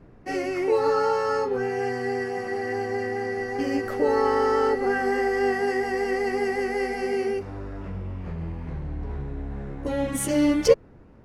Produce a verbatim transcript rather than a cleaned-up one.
Equalway.